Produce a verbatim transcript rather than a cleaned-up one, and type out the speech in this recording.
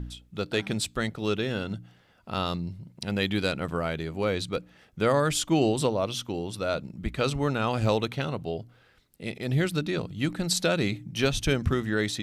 that they can sprinkle it in, um, and they do that in a variety of ways. But there are schools, a lot of schools, that because we're now held accountable, and here's the deal, you can study just to improve your A C